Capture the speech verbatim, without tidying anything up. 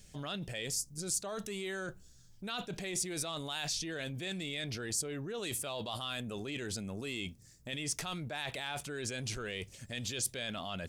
run pace. To start the year, not the pace he was on last year, and then the injury, so he really fell behind the leaders in the league, and he's come back after his injury and just been on a